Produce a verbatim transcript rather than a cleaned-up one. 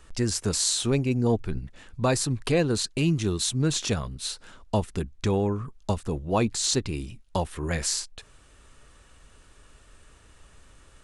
'Tis the swinging open by some careless angel's mischance of the door of the white city of rest.